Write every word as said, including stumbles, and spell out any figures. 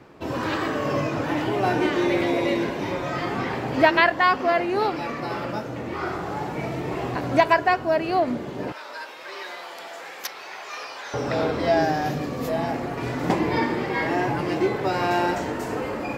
Lagi di Jakarta Aquarium. Jakarta Aquarium. Tuh dia, ya, ya, sama Dipa.